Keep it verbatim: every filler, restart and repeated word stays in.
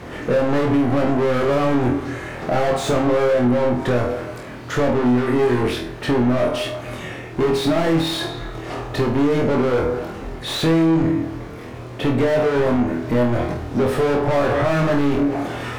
And maybe when we're alone out somewhere and won't uh, trouble your ears too much. It's nice to be able to sing together in, in the four-part harmony